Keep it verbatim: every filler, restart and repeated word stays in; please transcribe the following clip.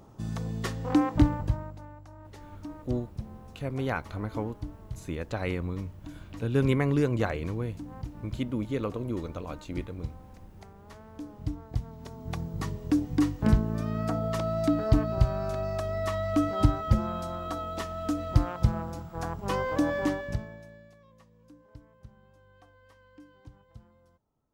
กูแค่ไม่อยากทำให้เขาเสียใจอะมึงแล้วเรื่องนี้แม่งเรื่องใหญ่นะเว้ยมึงคิดดูเหี้ยเราต้องอยู่กันตลอดชีวิตอะมึง